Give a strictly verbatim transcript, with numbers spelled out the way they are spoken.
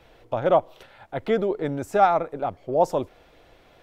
القاهرة أكدوا أن سعر القمح وصل